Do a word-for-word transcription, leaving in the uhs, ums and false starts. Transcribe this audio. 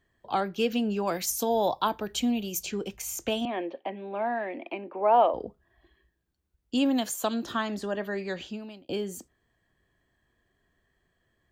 are giving your soul opportunities to expand and learn and grow. Even if sometimes whatever your human is